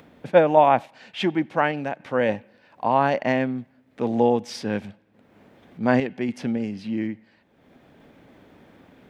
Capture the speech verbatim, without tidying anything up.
of her life, she'll be praying that prayer. I am the Lord's servant. May it be to me as you